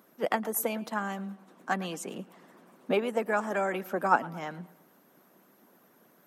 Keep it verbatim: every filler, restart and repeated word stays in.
at the same time, uneasy. Maybe the girl had already forgotten him.